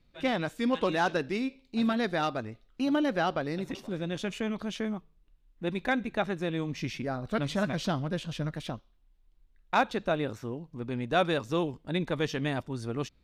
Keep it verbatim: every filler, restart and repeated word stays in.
כן, נשים אותו ליד עדי, אימא'לה ואבא'לה. אימא'לה ואבא'לה, אז אני חושב שאין אותך שאלה. ומכאן תיקח את זה ליום שישי. שאלה קשה, מה יש לך שאלה קשה? עד שטלי יחזור, ובמידה ויחזור, אני מקווה ש-מאה אחוז ולא